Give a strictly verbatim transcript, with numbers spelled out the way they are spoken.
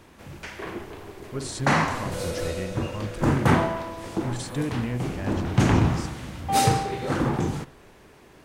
was soon concentrated on three men who stood near the edge of the bushes.